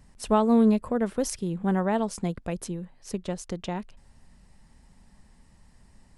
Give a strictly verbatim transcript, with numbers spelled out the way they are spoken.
"Swallowing a quart of whiskey when a rattlesnake bites you," suggested Jack.